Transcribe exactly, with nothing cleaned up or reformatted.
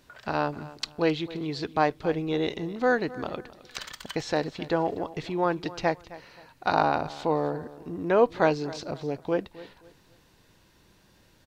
um, ways you can use it by putting it in inverted mode. Like I said, if you don't, if you want to detect uh, for no presence of liquid,